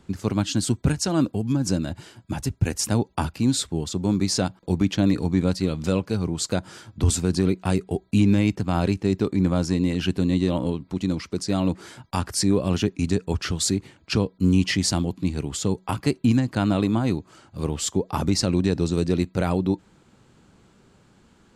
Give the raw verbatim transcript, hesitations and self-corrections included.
informačné sú predsa len obmedzené. Máte predstavu, akým spôsobom by sa obyčajní obyvatelia Veľkého Ruska dozvedeli aj o inej tvári tejto invázie, nie, že to nejde o Putinovú špeciálnu akciu, ale že ide o čosi, čo ničí samotných Rusov? Aké iné kanály majú v Rusku, aby sa ľudia dozvedeli pravdu?